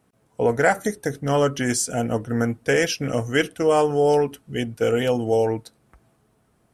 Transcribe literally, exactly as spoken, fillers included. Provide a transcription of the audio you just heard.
Holographic technology is an augmentation of virtual world with the real world.